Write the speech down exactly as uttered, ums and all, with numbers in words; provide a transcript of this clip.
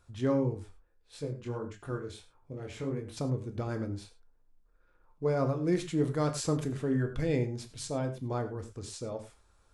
"Jove," said George Curtis, when I showed him some of the diamonds. "Well, at least you have got something for your pains besides my worthless self.